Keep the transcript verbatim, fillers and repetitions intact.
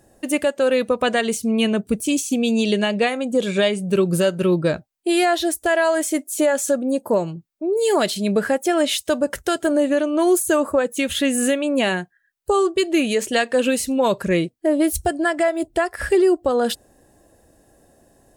Люди, которые попадались мне на пути, семенили ногами, держась друг за друга. Я же старалась идти особняком. Не очень бы хотелось, чтобы кто-то навернулся, ухватившись за меня. Полбеды, если окажусь мокрой, ведь под ногами так хлюпало, что...